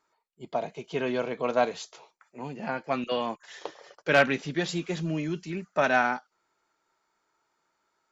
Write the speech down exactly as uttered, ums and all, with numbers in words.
¿Y para qué quiero yo recordar esto? ¿No? Ya cuando... Pero al principio sí que es muy útil para